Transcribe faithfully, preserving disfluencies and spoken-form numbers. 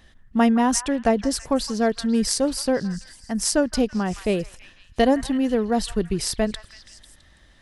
My Master, thy discourses are to me so certain, and so take my faith, that unto me the rest would be spent.